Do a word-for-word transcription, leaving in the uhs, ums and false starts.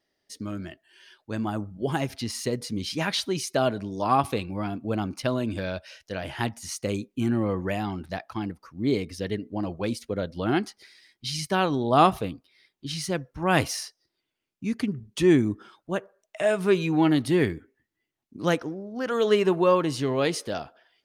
moment where my wife just said to me, she actually started laughing when I'm, when I'm telling her that I had to stay in or around that kind of career because I didn't want to waste what I'd learned. She started laughing and she said, Bryce, you can do whatever you want to do. Like literally the world is your oyster.